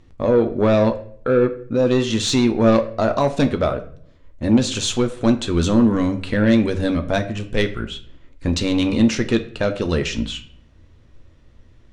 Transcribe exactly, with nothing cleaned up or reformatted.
Oh, well, er, that is, you see, well, I, I'll think about it. And Mister Swift went to his own room, carrying with him a package of papers containing intricate calculations.